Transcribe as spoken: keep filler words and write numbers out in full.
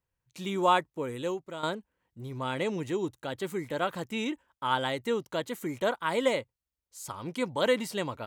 इतली वाट पळयले उपरांत निमाणें म्हज्या उदकाच्या फिल्टराखातीर आलायते उदकाचे फिल्टर आयले. सामकें बरें दिसलें म्हाका.